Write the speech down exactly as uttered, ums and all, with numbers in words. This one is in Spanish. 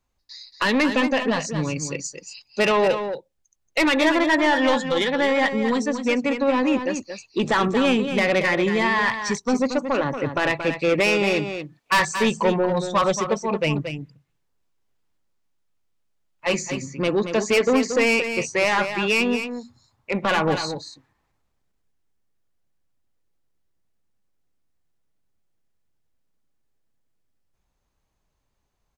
A mí me encantan las nueces, pero Emma, yo le agregaría los dos, yo le agregaría nueces bien trituraditas y también le agregaría chispas de chocolate para que quede así como suavecito por dentro. Ay, sí, me gusta si es dulce, que sea bien empalagoso.